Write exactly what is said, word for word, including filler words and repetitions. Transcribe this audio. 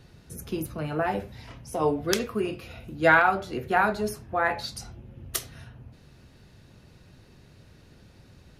Keys Playing Life. So really quick, y'all, if y'all just watched